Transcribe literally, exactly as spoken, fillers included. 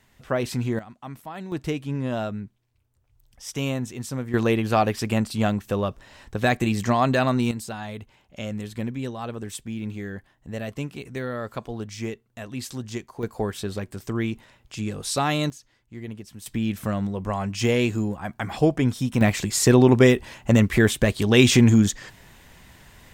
pricing here. I'm, I'm fine with taking um, stands in some of your late exotics against young Phillip. The fact that he's drawn down on the inside, and there's going to be a lot of other speed in here, and that I think there are a couple legit, at least legit quick horses, like the three Geoscience. You're going to get some speed from LeBron J, who I'm, I'm hoping he can actually sit a little bit, and then Pure Speculation, who's